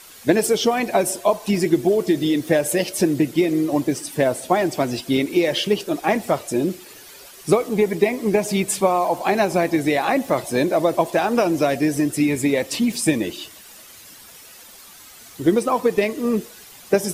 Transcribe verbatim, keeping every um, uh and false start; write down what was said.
Wenn es so scheint, als ob diese Gebote, die in Vers sechzehn beginnen und bis Vers zweiundzwanzig gehen, eher schlicht und einfach sind, sollten wir bedenken, dass sie zwar auf einer Seite sehr einfach sind, aber auf der anderen Seite sind sie sehr tiefsinnig. Und wir müssen auch bedenken, dass es